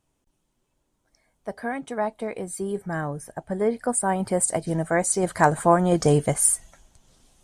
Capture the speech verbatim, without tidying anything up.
The current director is Zeev Maoz, a political scientist at University of California, Davis.